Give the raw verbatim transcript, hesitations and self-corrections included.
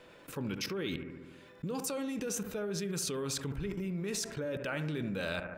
from the tree. Not only does the Therizinosaurus completely miss Claire dangling there,